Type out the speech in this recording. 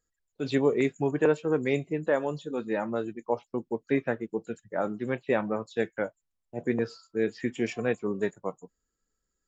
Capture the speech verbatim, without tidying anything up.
তো জীব এই মুভিটার আসলে মেইন থিমটা এমন ছিল যে আমরা যদি কষ্ট করতেই থাকি, করতে থাকি আল্টিমেটলি আমরা হচ্ছে একটা হ্যাপিনেস এর সিচুয়েশন এ চলে যেতে পারবো।